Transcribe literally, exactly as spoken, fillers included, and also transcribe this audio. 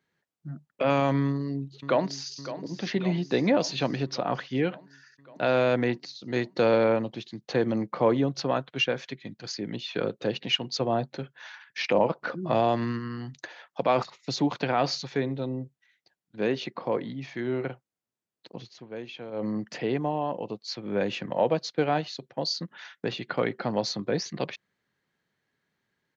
Ja. Ähm, ganz unterschiedliche Dinge. Also ich habe mich jetzt auch hier äh, mit, mit äh, natürlich den Themen K I und so weiter beschäftigt, interessiert mich äh, technisch und so weiter stark. Mhm. Ähm, habe auch versucht herauszufinden, welche K I für oder zu welchem Thema oder zu welchem Arbeitsbereich so passen. Welche K I kann was am besten? Da habe ich